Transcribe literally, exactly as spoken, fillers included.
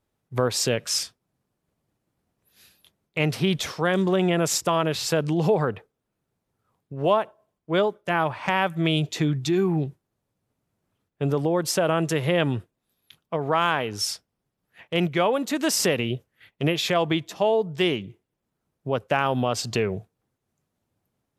Verse six. And he, trembling and astonished, said, Lord, what wilt thou have me to do? And the Lord said unto him, Arise, and go into the city, and it shall be told thee what thou must do.